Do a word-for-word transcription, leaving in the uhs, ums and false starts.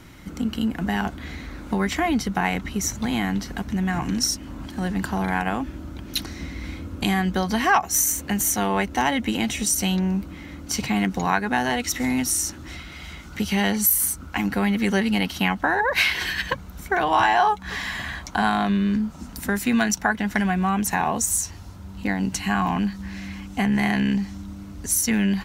Thinking about, well, we're trying to buy a piece of land up in the mountains. I live in Colorado, and build a house. And so I thought it'd be interesting to kind of blog about that experience, because I'm going to be living in a camper for a while. Um, for a few months parked in front of my mom's house here in town, and then soon